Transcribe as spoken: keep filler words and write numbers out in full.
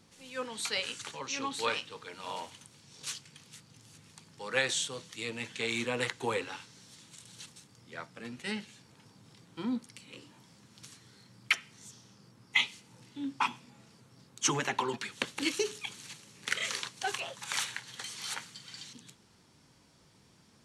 Yo no sé. Por yo supuesto no sé. que no. Por eso tienes que ir a la escuela y aprender. ¿Mm? Okay. Hey, mm. Vamos. Súbete al columpio. Ok.